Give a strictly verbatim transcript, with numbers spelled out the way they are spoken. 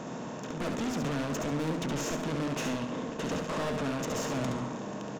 but these brands are meant to be supplementary to the core brands as well.